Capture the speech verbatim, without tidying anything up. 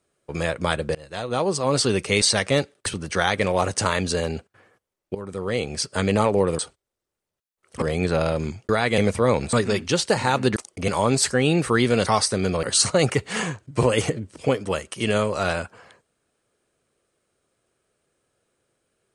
might have been it. That, that was honestly the case second with the dragon a lot of times in Lord of the Rings. I mean, not Lord of the Rings, um, Dragon, Game of Thrones. Like, like just to have the dragon on screen for even a cost them millers, like point blank, you know, uh,